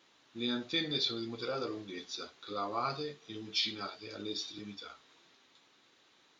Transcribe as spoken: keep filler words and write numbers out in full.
Le antenne sono di moderata lunghezza, clavate e uncinate alle estremità.